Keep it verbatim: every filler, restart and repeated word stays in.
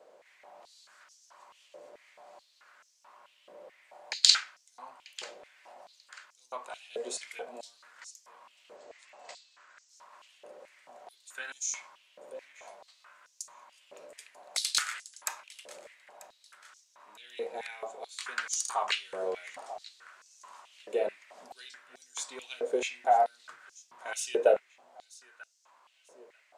Pop that head just a bit more. Finish. There you have a finished top of your arrowhead. Again, great winter steelhead fishing pattern. I see it that